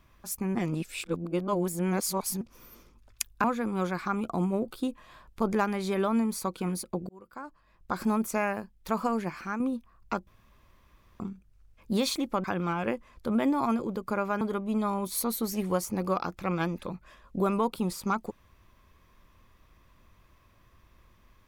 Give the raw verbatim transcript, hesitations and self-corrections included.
Snęli w ślubie do łzy sosem, orzem i orzechami omułki podlane zielonym sokiem z ogórka, pachnące trochę orzechami, a jeśli pod kalmary, to będą one udekorowane odrobiną sosu z ich własnego atramentu, głębokim smaku.